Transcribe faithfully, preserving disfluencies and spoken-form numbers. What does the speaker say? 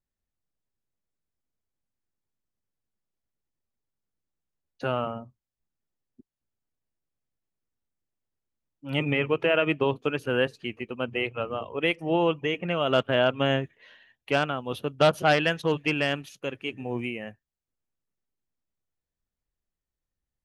अच्छा। ये मेरे को तो यार अभी दोस्तों ने सजेस्ट की थी तो मैं देख रहा था, और एक वो देखने वाला था यार मैं, क्या नाम है उसका, the silence of the lamps करके एक मूवी है।